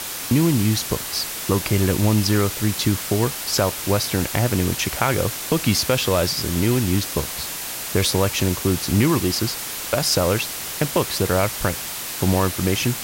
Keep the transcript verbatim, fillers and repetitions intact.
New and used books. Located at one oh three two four Southwestern Avenue in Chicago, Bookies specializes in new and used books. Their selection includes new releases, bestsellers, and books that are out of print. For more information,